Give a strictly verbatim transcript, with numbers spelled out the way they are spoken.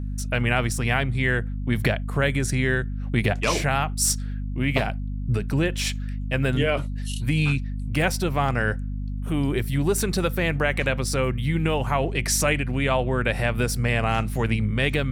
I mean, obviously I'm here. We've got Craig is here. We got Yo. Chops. We got the Glitch. And then yeah. the guest of honor, who, if you listen to the Fan Bracket episode, you know how excited we all were to have this man on for the Mega